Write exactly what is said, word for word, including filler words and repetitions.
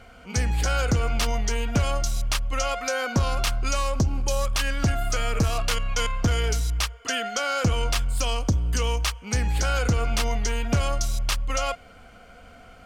نمكرم مؤمنة problema Lambo ili ferra eh, eh, eh. Primero sagro نمكرم مؤمنة